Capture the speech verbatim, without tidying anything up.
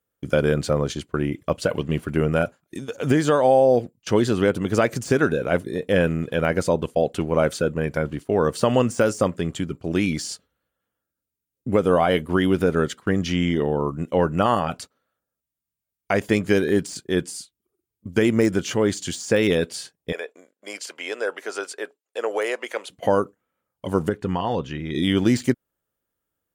that in. Sounds like she's pretty upset with me for doing that. These are all choices we have to make because I considered it. I've and and I guess I'll default to what I've said many times before. If someone says something to the police, whether I agree with it or it's cringy or or not, I think that it's it's they made the choice to say it, and it needs to be in there because it's it in a way it becomes part of her victimology. You at least get